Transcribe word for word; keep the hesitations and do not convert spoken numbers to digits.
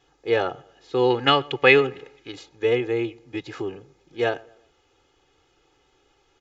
Yeah, so now Toa Payoh is very very beautiful. Yeah,